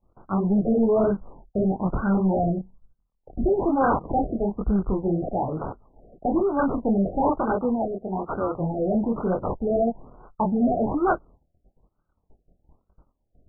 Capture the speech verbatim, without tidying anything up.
and we do live in a time when things are more accessible for people these days. I didn't want to for myself, and I didn't want it for my children. I wanted to explore and be as much